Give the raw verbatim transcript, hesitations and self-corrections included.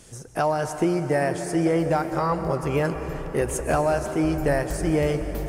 L S T C A dot com. Once again, it's L S T C A